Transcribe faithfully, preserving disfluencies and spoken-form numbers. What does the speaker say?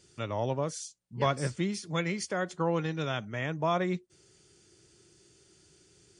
than all of us. Yes. But if he's when he starts growing into that man body,